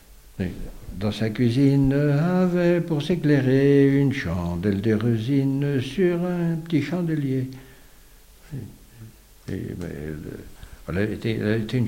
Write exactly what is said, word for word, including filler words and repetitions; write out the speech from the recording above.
Dans sa cuisine avait pour s'éclairer une chandelle de résine sur un petit chandelier. Et, mais, elle, elle, était, elle était une